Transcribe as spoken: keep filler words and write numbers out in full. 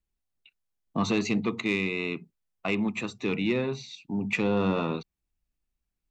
No sé, siento que hay muchas teorías, muchas